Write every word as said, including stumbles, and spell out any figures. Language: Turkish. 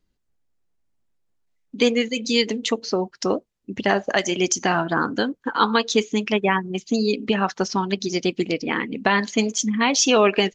Denize girdim, çok soğuktu. Biraz aceleci davrandım ama kesinlikle gelmesi bir hafta sonra girilebilir yani. Ben senin için her şeyi organize